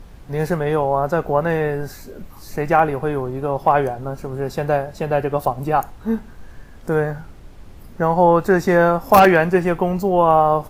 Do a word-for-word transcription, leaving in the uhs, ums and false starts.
肯定是没有啊，在国内谁家里会有一个花园呢？是不是？现在现在这个房价，对，然后这些花园这些工作啊，